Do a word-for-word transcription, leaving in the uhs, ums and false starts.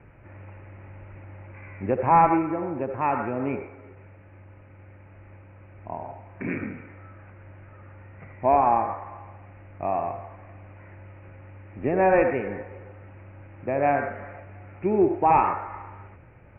यथा बीजम यथा जोनि uh, for uh, generating, there are two parts.